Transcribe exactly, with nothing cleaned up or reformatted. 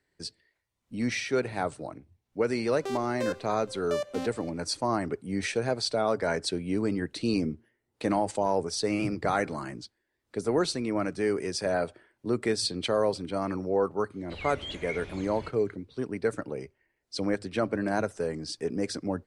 you should have one. Whether you like mine or Todd's or a different one, that's fine, but you should have a style guide so you and your team can all follow the same guidelines. Because the worst thing you want to do is have Lucas and Charles and John and Ward working on a project together, and we all code completely differently. So when we have to jump in and out of things, it makes it more